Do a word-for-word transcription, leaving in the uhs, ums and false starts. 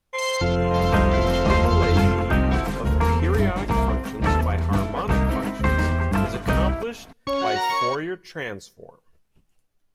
Of periodic functions by harmonic functions is accomplished by Fourier transform.